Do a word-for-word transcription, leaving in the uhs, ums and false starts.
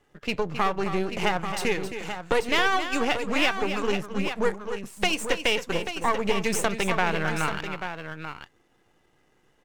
People probably do have too, but now you have, we have to really, we're face to face with it. Are we going to do something about it or not?